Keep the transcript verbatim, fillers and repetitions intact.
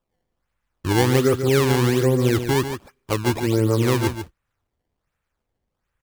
Его многослойная нейронная сеть, обученная на многих